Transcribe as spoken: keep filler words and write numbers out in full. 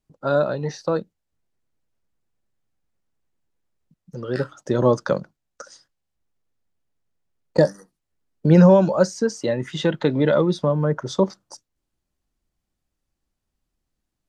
آه أينشتاين. من غير اختيارات كمان. ك... مين هو مؤسس، يعني في شركة كبيرة قوي اسمها مايكروسوفت.